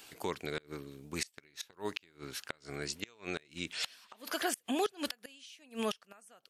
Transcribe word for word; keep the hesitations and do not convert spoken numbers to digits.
рекордно быстрые сроки, сказано, сделано. И... А вот как раз можно мы тогда еще немножко назад